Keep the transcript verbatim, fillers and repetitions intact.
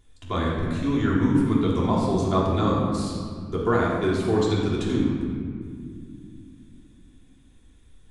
By a peculiar movement of the muscles about the nose, the breath is forced into the tube.